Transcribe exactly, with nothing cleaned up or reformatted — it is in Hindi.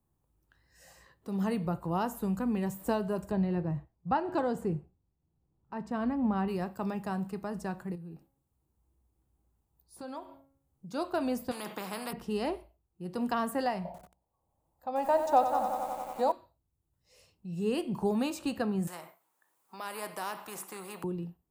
तुम्हारी बकवास सुनकर मेरा सर दर्द करने लगा है, बंद करो इसे। अचानक मारिया कमलकांत के पास जा खड़ी हुई। सुनो, जो कमीज तुमने पहन रखी है ये तुम कहाँ से लाए? कमलकांत चौंका। क्यों? ये गोमेश की कमीज है, मारिया दांत पीसती हुई बोली।